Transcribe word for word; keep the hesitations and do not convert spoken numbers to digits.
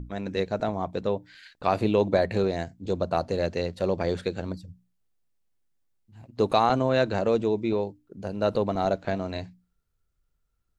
मैंने देखा था वहां पे तो काफी लोग बैठे हुए हैं जो बताते रहते हैं चलो भाई उसके घर में चलो। दुकान हो या घर हो जो भी हो, धंधा तो बना रखा है इन्होंने।